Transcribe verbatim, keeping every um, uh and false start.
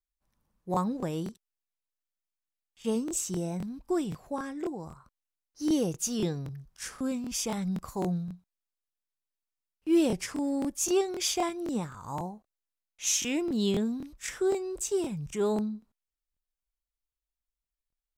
王维。人闲桂花落，夜静春山空。月出惊山鸟，时鸣春涧中。